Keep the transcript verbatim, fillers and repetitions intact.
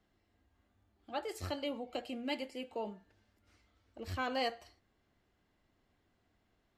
غادي تخليوه هكا كما قلت لكم الخليط